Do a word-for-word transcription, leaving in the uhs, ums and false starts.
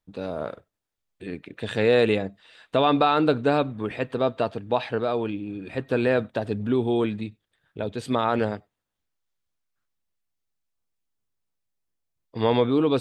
ده كخيال يعني. طبعا بقى عندك دهب والحته بقى بتاعت البحر بقى، والحته اللي هي بتاعت البلو هول دي، لو تسمع عنها. هما بيقولوا بس